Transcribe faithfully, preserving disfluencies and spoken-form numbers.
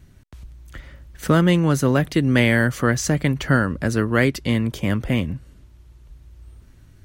Fleming was elected mayor for a second term as a write-in campaign.